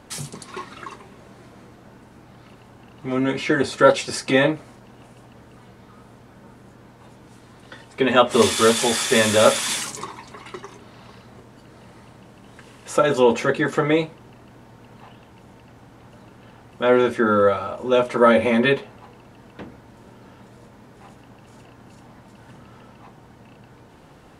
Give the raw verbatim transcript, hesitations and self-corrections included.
You want to make sure to stretch the skin. It's going to help those bristles stand up. This side's a little trickier for me. Matters if you're uh, left or right-handed.